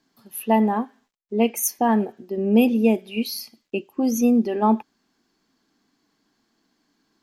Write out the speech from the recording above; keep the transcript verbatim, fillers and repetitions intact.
Flana, l'ex-femme de Méliadus et cousine de l'empereur.